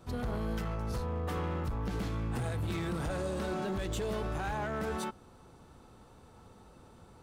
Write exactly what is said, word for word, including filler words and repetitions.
does. Have you heard the Mitchell Parrots?